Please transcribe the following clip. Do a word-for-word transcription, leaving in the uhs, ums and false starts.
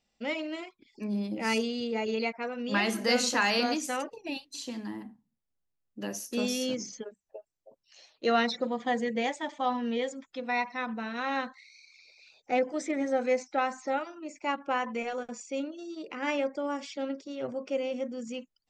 bem, né? Isso. Aí, aí ele acaba me Mas ajudando com a deixar ele situação. ciente, né, da situação. Isso. Eu acho que eu vou fazer dessa forma mesmo, porque vai acabar. Aí eu consigo resolver a situação, me escapar dela assim. E, ai, eu tô achando que eu vou querer reduzir.